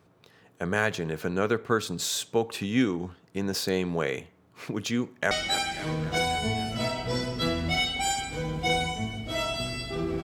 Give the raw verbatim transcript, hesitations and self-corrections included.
Imagine if another person spoke to you in the same way. Would you ever...